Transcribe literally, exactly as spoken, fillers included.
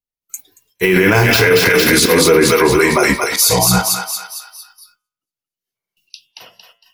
Elena cerca di risolvere il problema di Pezzona.